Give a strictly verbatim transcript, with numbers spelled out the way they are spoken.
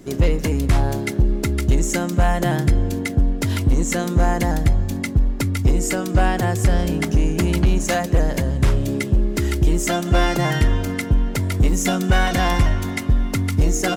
Ni baby na kin san bana, kin san bana, kin san bana san ki nisa da ni. Kin san bana, kin san bana, kin san